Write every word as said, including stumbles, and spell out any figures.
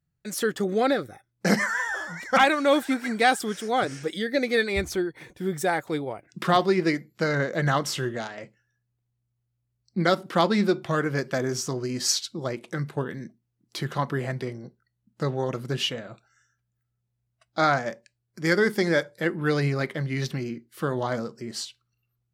answer to one of them. I don't know if you can guess which one, but you're going to get an answer to exactly one. Probably the, the announcer guy. Not, probably the part of it that is the least, like, important to comprehending the world of the show. Uh, the other thing that it really, like, amused me for a while at least